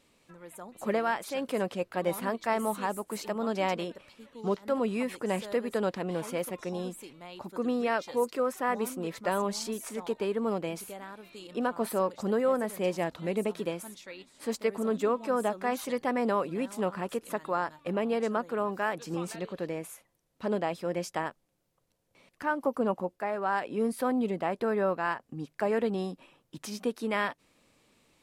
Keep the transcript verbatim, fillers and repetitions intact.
これは選挙の結果でさんかいも敗北したものであり、最も裕福な人々のための政策に国民や公共サービスに負担を強い続けているものです。今こそこのような政治は止めるべきです。そしてこの状況を打開するための唯一の解決策はエマニュエル・マクロンが辞任することです。パノ代表でした。韓国の国会はユン・ソンニョル大統領がみっか夜に一時的な